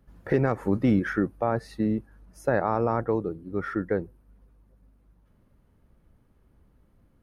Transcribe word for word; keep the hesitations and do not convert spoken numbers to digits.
佩纳福蒂是巴西塞阿拉州的一个市镇。